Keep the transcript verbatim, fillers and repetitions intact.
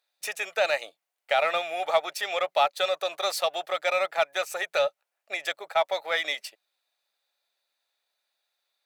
କିଛି ଚିନ୍ତା ନାହିଁ, କାରଣ ମୁଁ ଭାବୁଛି ମୋର ପାଚନ ତନ୍ତ୍ର ସବୁ ପ୍ରକାରର ଖାଦ୍ୟ ସହିତ ନିଜକୁ ଖାପ ଖୁଆଇ ନେଇଛି।